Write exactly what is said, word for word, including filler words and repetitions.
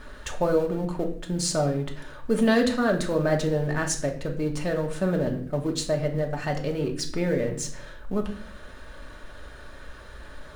toiled and cooked and sewed, with no time to imagine an aspect of the eternal feminine of which they had never had any experience, were